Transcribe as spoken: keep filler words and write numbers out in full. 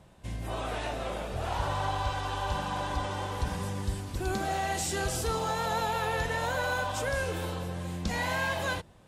Precious